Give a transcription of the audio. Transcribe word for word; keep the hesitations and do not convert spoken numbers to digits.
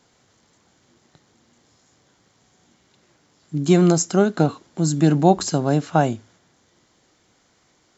где в настройках у сбербокса вай фай